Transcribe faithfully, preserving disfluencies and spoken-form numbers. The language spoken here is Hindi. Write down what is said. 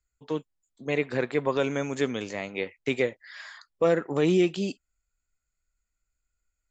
तो मेरे घर के बगल में मुझे मिल जाएंगे, ठीक है। पर वही है कि